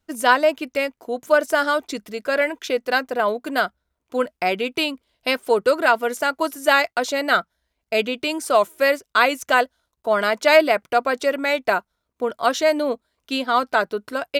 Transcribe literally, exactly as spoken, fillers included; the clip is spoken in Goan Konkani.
जालें कितें खूब वर्सां हांव चित्रीकरण क्षेत्रांत रावूंक ना पूण एडिटींग हें फोटोग्राफर्सांकूच जाय अशें ना एडिटींग सॉफ्टवॅर्स आयज काल कोणाच्याय लॅपटॉपाचेर मेळटा पूण अशें न्हू की हांव तातूंतलो एक